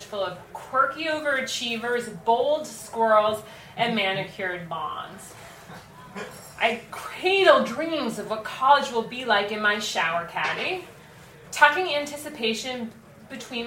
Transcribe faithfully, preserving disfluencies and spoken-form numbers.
full of quirky overachievers, bold squirrels, and manicured lawns. I cradle dreams of what college will be like in my shower caddy, tucking anticipation between